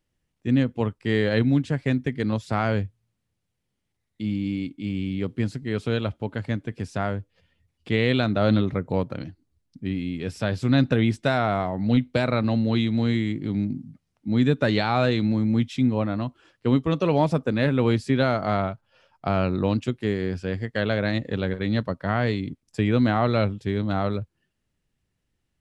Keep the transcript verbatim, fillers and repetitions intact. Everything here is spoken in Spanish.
Tiene, porque hay mucha gente que no sabe. Y, y yo pienso que yo soy de las pocas gente que sabe que él andaba en el recodo también. Y esa es una entrevista muy perra, ¿no? Muy, muy, muy detallada y muy, muy chingona, ¿no? Que muy pronto lo vamos a tener. Le voy a decir a, a, a Loncho que se deje caer la, gra la greña para acá y seguido me habla, seguido me habla.